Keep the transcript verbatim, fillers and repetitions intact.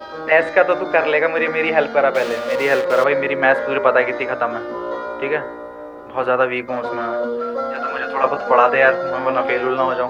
Maths का तो तू कर लेगा, मेरी मेरी हेल्प करा पहले, मेरी हेल्प करा भाई। मेरी मैथ्स तुझे पता है कितनी ख़त्म है, ठीक है? बहुत ज़्यादा वीक हूँ उसमें, या तो मुझे थोड़ा बहुत पढ़ा दे यार, मैं वरना फेल ना हो जाऊँ।